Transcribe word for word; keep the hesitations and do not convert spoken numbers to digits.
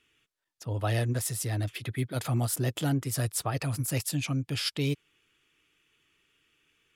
So, weil das ist ja eine P zwei P-Plattform aus Lettland, die seit zweitausendsechzehn schon besteht.